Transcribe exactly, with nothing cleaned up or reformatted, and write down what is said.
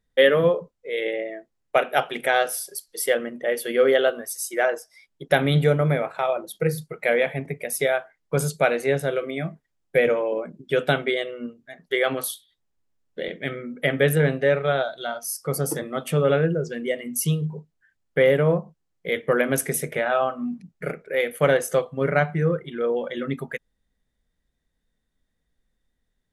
pero eh, pa- aplicadas especialmente a eso. Yo veía las necesidades y también yo no me bajaba los precios porque había gente que hacía cosas parecidas a lo mío, pero yo también, eh, digamos, eh, en, en vez de vender la- las cosas en ocho dólares, las vendían en cinco, pero el problema es que se quedaron r- eh, fuera de stock muy rápido y luego el único que